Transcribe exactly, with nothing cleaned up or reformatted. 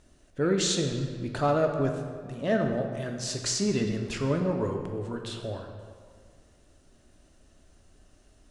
Very soon, we caught up with the animal and succeeded in throwing a rope over its horn.